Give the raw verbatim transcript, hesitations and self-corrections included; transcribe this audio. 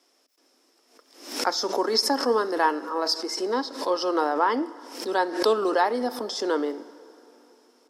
Els socorristes romandran en les piscines o zona de bany durant tot l'horari de funcionament.